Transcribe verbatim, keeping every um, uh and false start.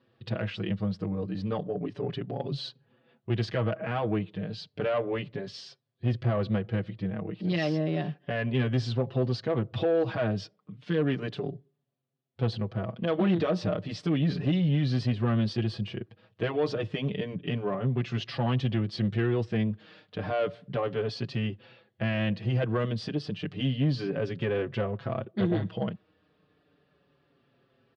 to actually influence the world is not what we thought it was. We discover our weakness, but our weakness, his power is made perfect in our weakness. Yeah, yeah, yeah. And, you know, this is what Paul discovered. Paul has very little personal power. Now, what he does have, he still uses, he uses his Roman citizenship. There was a thing in, in Rome which was trying to do its imperial thing to have diversity, and he had Roman citizenship. He uses it as a get-out-of-jail card at mm-hmm. one point.